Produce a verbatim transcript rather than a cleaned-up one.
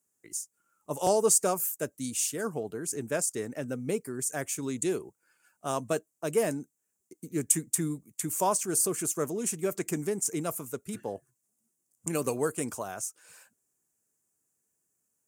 of all the stuff that the shareholders invest in and the makers actually do. Uh, but again, you know, to to to foster a socialist revolution, you have to convince enough of the people, you know, the working class,